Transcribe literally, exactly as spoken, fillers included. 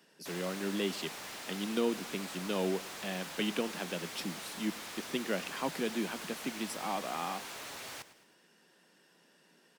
So you're in your relationship and you know the things you know, uh, but you don't have the other tools. You, you think, right, how could I do? How could I figure this out? Uh,